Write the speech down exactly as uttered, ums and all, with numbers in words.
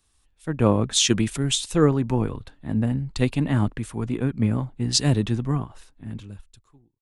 for dogs should be first thoroughly boiled and then taken out before the oatmeal is added to the broth and left to cool.